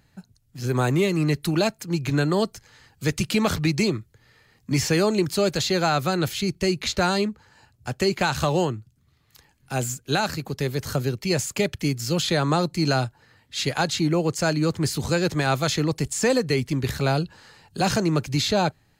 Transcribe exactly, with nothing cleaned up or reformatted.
וזה מעניין, היא נטולת מגננות ותיקים מכבידים. ניסיון למצוא את אשר אהבה נפשי, טייק שתיים, הטייק האחרון. אז לך, היא כותבת, חברתי הסקפטית, זו שאמרתי לה, שעד שהיא לא רוצה להיות מסוחררת מאהבה שלא תצא לדייטים בכלל, לך אני מקדישה